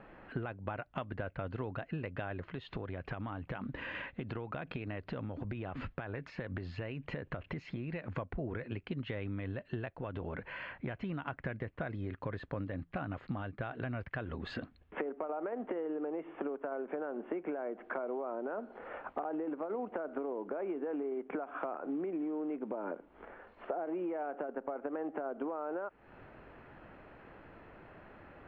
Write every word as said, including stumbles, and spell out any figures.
l-akbar qabda ta' droga illegali fl-istorja ta' Malta. Id-droga kienet moħbija f'pallets biż-żejt ta' tisjir vapur li kien ġej mill-Ekwador. Jatina aktar dettalji l-korrispondent tagħna f'Malta Leonard Kallus. Fil-Parlament il-Ministru tal-Finanzi Clyde Caruana qal li l-valur ta' droga jidher li tlaħħaq miljuni kbar. Stqarrija ta' Dipartiment ta' Dwana